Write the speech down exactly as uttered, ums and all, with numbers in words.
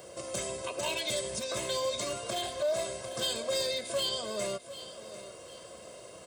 I wanna get to know you better than where you're from.